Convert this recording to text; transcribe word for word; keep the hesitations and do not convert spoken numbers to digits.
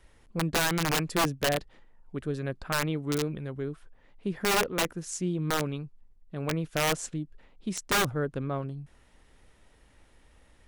When Diamond went to his bed, which was in a tiny room in the roof, he heard it like the sea moaning, and when he fell asleep, he still heard the moaning.